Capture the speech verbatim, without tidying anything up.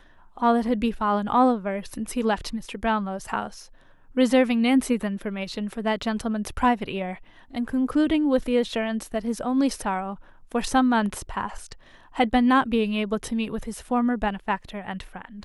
all that had befallen Oliver since he left Mister Brownlow's house, reserving Nancy's information for that gentleman's private ear, and concluding with the assurance that his only sorrow, for some months past, had been not being able to meet with his former benefactor and friend.